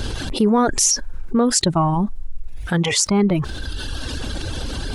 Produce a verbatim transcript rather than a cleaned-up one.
He wants, most of all, understanding.